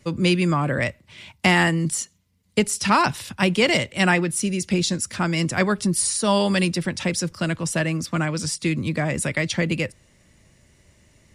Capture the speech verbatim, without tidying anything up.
maybe moderate. And it's tough. I get it. And I would see these patients come in. I worked in so many different types of clinical settings when I was a student, you guys. Like I tried to get